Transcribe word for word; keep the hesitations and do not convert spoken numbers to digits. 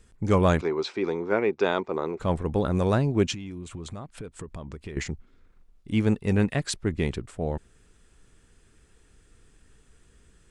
Golightly was feeling very damp and uncomfortable, and the language he used was not fit for publication, even in an expurgated form.